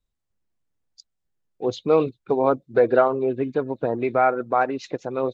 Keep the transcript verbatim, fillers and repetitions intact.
उसमें उनको बहुत बैकग्राउंड म्यूजिक, जब वो पहली बार बारिश के समय